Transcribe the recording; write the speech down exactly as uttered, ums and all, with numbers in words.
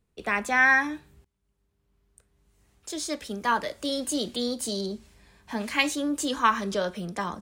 给大家。这是频道的第一季第一集，很开心计划很久的频道